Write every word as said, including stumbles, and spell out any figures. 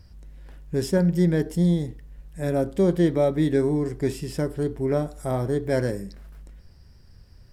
Le samedi matin, era tot e babi de hur que s'y sacrepola a reparer.